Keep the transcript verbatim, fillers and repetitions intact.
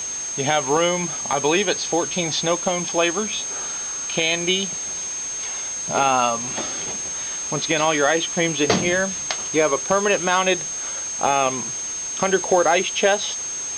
You have room, I believe it's fourteen snow cone flavors, candy. Um, once again, all your ice creams in here. You have a permanent mounted um, one hundred quart ice chest.